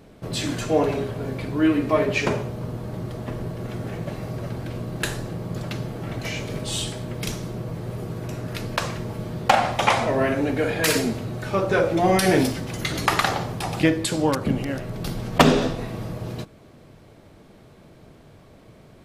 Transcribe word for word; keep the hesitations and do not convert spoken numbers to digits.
two twenty, and it can really bite you. Alright, I'm going to go ahead and cut that line and get to work in here.